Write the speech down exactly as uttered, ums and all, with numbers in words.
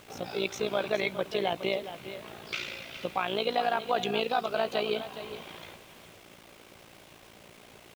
सब एक से बढ़कर एक बच्चे लाते हैं। तो पालने के लिए अगर आपको अजमेर का बकरा चाहिए